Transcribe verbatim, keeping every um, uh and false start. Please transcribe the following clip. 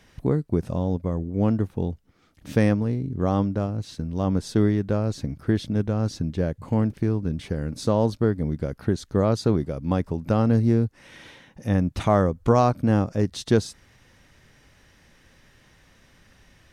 work with all of our wonderful family, Ram Das and Lama Surya Das and Krishna Das and Jack Cornfield and Sharon Salzberg, and we've got Chris Grosso, we got Michael Donahue and Tara Brock. Now, it's just